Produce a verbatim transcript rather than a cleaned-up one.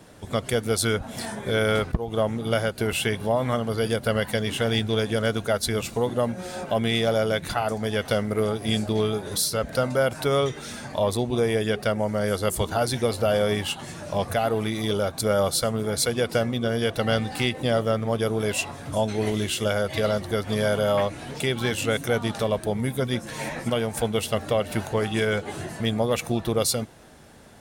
Kedvező program lehetőség van, hanem az egyetemeken is elindul egy olyan edukációs program, ami jelenleg három egyetemről indul szeptembertől. Az Óbudai Egyetem, amely az e fot házigazdája is, a Károli, illetve a Szemülvesz Egyetem. Minden egyetemen két nyelven, magyarul és angolul is lehet jelentkezni erre a képzésre, kredit alapon működik. Nagyon fontosnak tartjuk, hogy mind magas kultúra szempontjából,